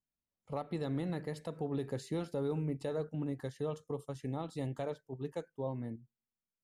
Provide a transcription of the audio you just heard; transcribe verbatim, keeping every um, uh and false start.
Ràpidament aquesta publicació esdevé un mitjà de comunicació dels professionals i encara es publica actualment.